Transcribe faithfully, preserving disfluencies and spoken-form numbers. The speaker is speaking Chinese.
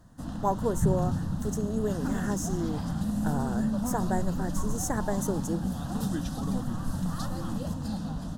包括说父亲，因为你看他是呃上班的话，其实下班的时候已经